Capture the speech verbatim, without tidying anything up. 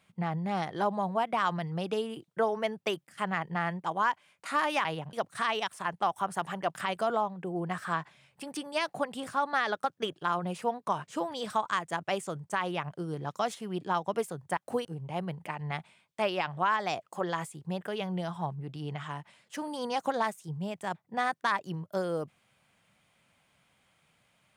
นั้นน่ะเรามองว่าดาวมันไม่ได้โรแมนติกขนาดนั้นแต่ว่าถ้าอยากอย่างกับใครอยากสานต่อความสัมพันธ์กับใครก็ลองดูนะคะจริงๆเนี่ยคนที่เข้ามาแล้วก็ติดเราในช่วงก่อนช่วงนี้เขาอาจจะไปสนใจอย่างอื่นแล้วก็ชีวิตเราก็ไปสนใจคุยอื่นได้เหมือนกันนะแต่อย่างว่าแหละคนราศีเมษก็ยังเนื้อหอมอยู่ดีนะคะช่วงนี้เนี่ยคนราศีเมษจะหน้าตาอิ่มเอิบ